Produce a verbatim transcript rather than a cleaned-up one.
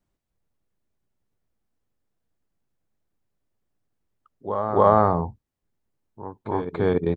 Wow, Wow, ok. ok.